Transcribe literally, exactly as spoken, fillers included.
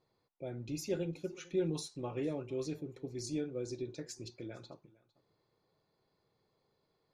Beim diesjährigen Krippenspiel mussten Maria und Josef improvisieren, weil sie den Text nicht gelernt hatten.